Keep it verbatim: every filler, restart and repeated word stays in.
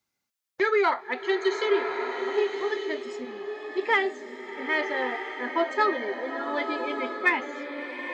Here we are at Kansas City. Why do you call it Kansas City? Because it has a, a hotel in it, and like in Express.